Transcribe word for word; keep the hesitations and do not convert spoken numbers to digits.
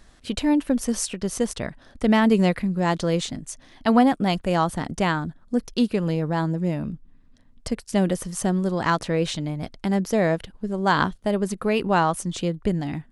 She turned from sister to sister, demanding their congratulations, and when at length they all sat down, looked eagerly around the room, took notice of some little alteration in it, and observed, with a laugh, that it was a great while since she had been there.